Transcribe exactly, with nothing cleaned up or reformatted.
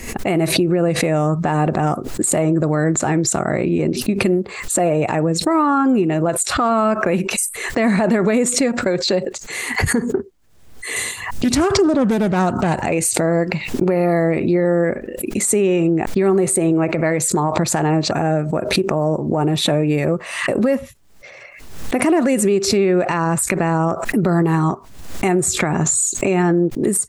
And if you really feel bad about saying the words, I'm sorry, and you can say, I was wrong, you know, let's talk. Like, there are other ways to approach it. You talked a little bit about that iceberg where you're seeing, you're only seeing like a very small percentage of what people want to show you. With that kind of leads me to ask about burnout and stress. And is